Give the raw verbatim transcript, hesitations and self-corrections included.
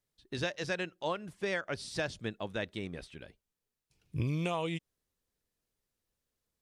Is that is that an unfair assessment of that game yesterday? No, you